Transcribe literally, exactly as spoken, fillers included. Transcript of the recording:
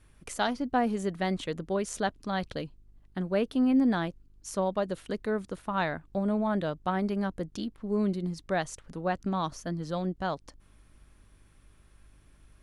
Excited by his adventure, the boy slept lightly, and waking in the night, saw by the flicker of the fire Onawandah binding up a deep wound in his breast with wet moss and his own belt.